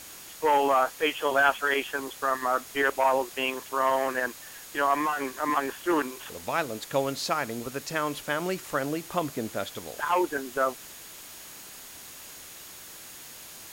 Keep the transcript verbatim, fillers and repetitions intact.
full uh, facial lacerations from uh, beer bottles being thrown, and you know, among among students. The violence coinciding with the town's family-friendly pumpkin festival. Thousands of